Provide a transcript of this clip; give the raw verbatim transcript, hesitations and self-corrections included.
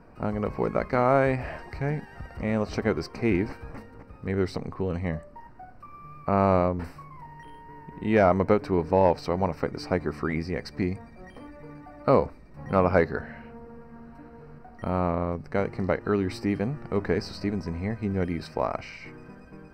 I'm gonna avoid that guy. Okay, and let's check out this cave. Maybe there's something cool in here. Um, yeah, I'm about to evolve, so I want to fight this hiker for easy X P. Oh, not a hiker. Uh, the guy that came by earlier, Steven. Okay, so Steven's in here. He knew how to use flash.